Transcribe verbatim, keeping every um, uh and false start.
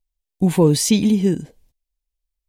Uforudsigelighed.